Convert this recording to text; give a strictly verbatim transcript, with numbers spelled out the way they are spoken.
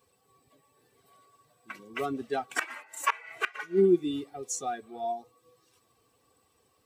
We'll run the duct through the outside wall.